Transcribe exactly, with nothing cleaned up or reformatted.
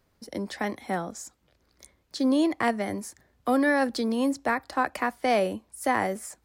in Trent Hills. Janine Evans, owner of Janine's Back Talk Cafe, says,